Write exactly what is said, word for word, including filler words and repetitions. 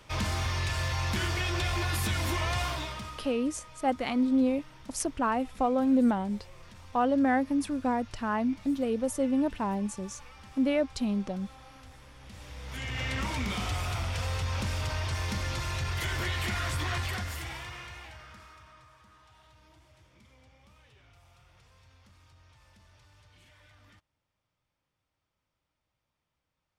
Case, said the engineer, of supply following demand. All Americans regard time and labor-saving appliances, and they obtained them.